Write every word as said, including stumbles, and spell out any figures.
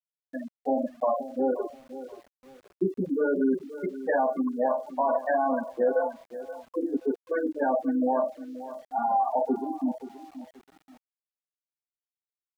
and formed by the bird. Wittenberg is six thousand watts by power and together, which is a three thousand watt uh, opposition.